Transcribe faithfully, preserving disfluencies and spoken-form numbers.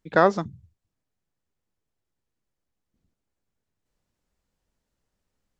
Em casa?